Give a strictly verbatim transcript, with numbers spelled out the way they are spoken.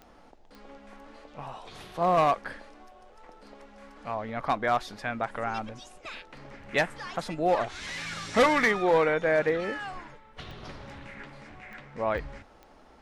Oh, fuck. Oh, you know, I can't be asked to turn back around and... Yeah, have some water. Holy water, that is. Right.